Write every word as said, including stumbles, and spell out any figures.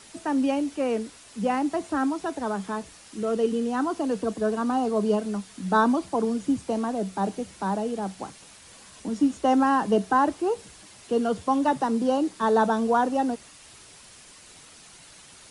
También que ya empezamos a trabajar, lo delineamos en nuestro programa de gobierno. Vamos por un sistema de parques para Irapuato. Un sistema de parques que nos ponga también a la vanguardia.